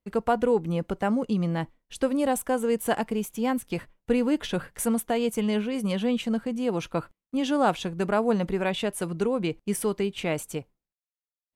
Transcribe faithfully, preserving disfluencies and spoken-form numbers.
только подробнее потому именно, что в ней рассказывается о крестьянских, привыкших к самостоятельной жизни женщинах и девушках, не желавших добровольно превращаться в дроби и сотые части.